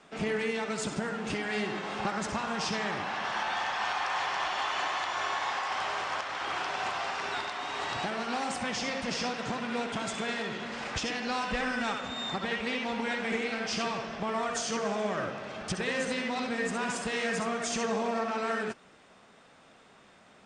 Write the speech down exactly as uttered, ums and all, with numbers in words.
Kiri agus Fertin Kiri agus Panaché. Er an lá speisialta seo de Cumann Leo Tascrail, sé an lá deireanach a beidh Liam Ó Maíl Mahil an seo mar Ort Siúrthóir. Today is Liam Mulvey's last day as Ort Siúrthóir on All Ireland.